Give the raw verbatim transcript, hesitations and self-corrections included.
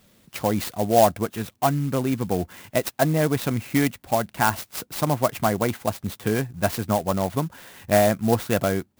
Choice Award, which is unbelievable. It's in there with some huge podcasts, some of which my wife listens to. This is not one of them. Uh, mostly about